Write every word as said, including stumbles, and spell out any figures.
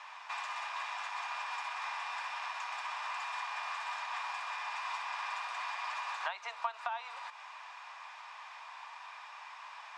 nineteen point five.